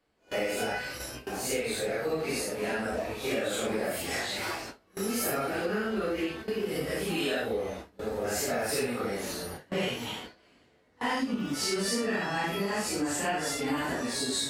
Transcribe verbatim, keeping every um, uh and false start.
Insieme ai suoi racconti serviranno ad arricchire la sua biografia. Mi stava parlando dei primi tentativi di lavoro dopo la separazione con Enzo. Bene. All'inizio sembrava che darsi una strada spianata verso il suo